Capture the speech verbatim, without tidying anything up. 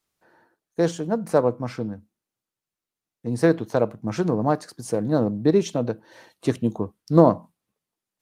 Конечно, не надо царапать машины. Я не советую царапать машины, ломать их специально. Не надо, беречь надо технику. Но